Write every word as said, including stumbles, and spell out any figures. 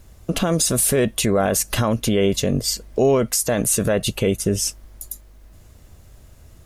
sometimes referred to as county agents or extensive educators.